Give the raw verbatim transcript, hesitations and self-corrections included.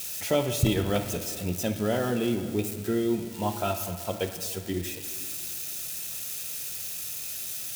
Controversy erupted and he temporarily withdrew Mocha from public distribution.